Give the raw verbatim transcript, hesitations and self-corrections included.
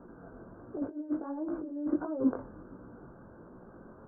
If you lose balance, you lose a point.